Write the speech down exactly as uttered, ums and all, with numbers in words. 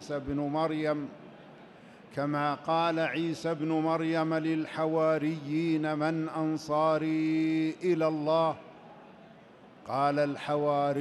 عيسى بن مريم كما قال عيسى بن مريم للحواريين: من أنصاري إلى الله؟ قال الحواري